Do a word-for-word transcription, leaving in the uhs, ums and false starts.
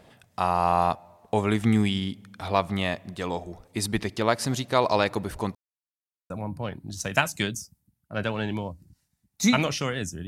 a ovlivňují hlavně dělohu. I zbytek těla, jak jsem říkal, ale jakoby v kontextu. At one point, just say that's good, and I don't want any more. You, I'm not sure it is really.